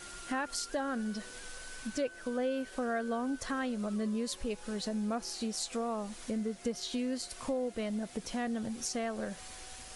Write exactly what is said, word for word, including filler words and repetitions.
Half stunned, Dick lay for a long time on the newspapers and musty straw in the disused coal bin of the tenement cellar.